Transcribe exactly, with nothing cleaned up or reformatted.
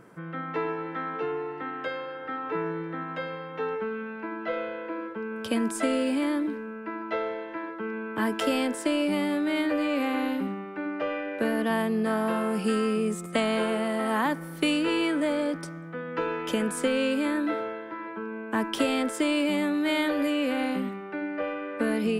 Can see him, I can't see him in the air, but I know he's there, I feel it. Can see him, I can't see him in the air, but he